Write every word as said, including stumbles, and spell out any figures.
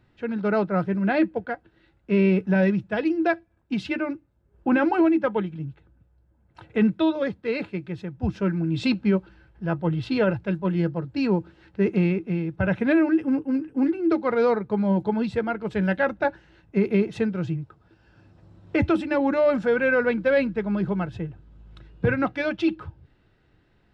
Yo en El Dorado trabajé en una época, eh, la de Vista Linda, hicieron una muy bonita policlínica. En todo este eje que se puso el municipio, la policía, ahora está el polideportivo, eh, eh, para generar un, un, un lindo corredor, como, como dice Marcos en la carta, eh, eh, centro cívico. Esto se inauguró en febrero del veinte veinte, como dijo Marcelo, pero nos quedó chico.